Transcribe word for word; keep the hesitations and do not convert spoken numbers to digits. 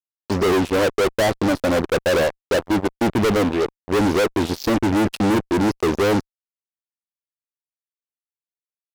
desde um reportagem nacional de Cataré, que abriga o pico da bandeira, vemos ecos de cento e vinte mil turistas anos